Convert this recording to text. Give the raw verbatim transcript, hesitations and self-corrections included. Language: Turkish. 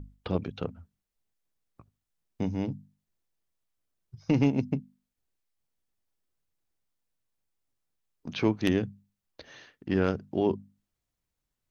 Tabii tabii. Hı hı. Çok iyi. Ya o